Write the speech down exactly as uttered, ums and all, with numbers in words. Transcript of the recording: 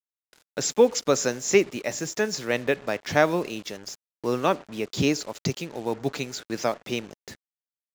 A spokesperson said the assistance rendered by travel agents will not be a case of taking over bookings without payment.